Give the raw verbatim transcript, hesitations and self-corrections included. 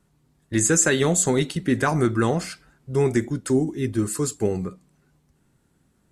Les assaillants sont équipés d'armes blanches, dont des couteaux et de fausses bombes.